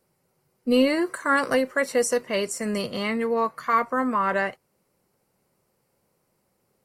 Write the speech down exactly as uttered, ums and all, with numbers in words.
Niue currently participates in the annual Cabramatta